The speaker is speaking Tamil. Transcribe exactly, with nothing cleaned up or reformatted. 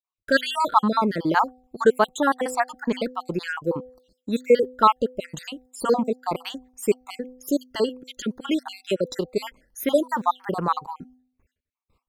கிரியா ஹமானல்லா ஒரு வற்றாத சதுப்பு நிலை பகுதியாகும். இது காட்டுப்பன்றி, சோம்பைக்கரடி, சித்தல், சித்தை மற்றும் புலி ஆகியவற்றிற்கு சிறந்த வாழ்விடமாகும்.